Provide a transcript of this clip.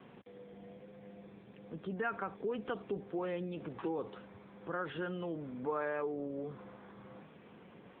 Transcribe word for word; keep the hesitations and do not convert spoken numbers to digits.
У тебя какой-то тупой анекдот про жену Б У.